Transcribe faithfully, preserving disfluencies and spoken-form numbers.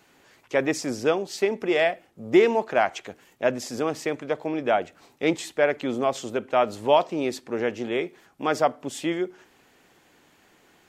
que a decisão sempre é democrática, a decisão é sempre da comunidade. A gente espera que os nossos deputados votem esse projeto de lei o mais rápido possível